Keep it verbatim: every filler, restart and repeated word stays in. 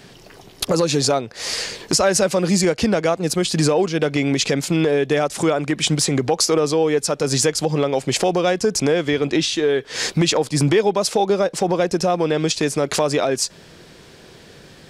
Was soll ich euch sagen? Ist alles einfach ein riesiger Kindergarten. Jetzt möchte dieser O J dagegen mich kämpfen. Äh, der hat früher angeblich ein bisschen geboxt oder so. Jetzt hat er sich sechs Wochen lang auf mich vorbereitet, ne? Während ich äh, mich auf diesen Vero-Bass vorbereitet habe. Und er möchte jetzt quasi als